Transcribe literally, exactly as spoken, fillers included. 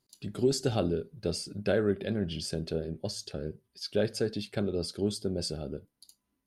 Die größte Halle, das Direct Energy Center im Ostteil, ist gleichzeitig Kanadas größte Messehalle.